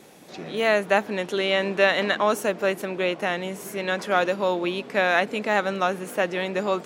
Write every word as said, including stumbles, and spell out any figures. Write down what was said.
Yes, definitely, and uh, and also I played some great tennis, you know, throughout the whole week. Uh, I think I haven't lost the set during the whole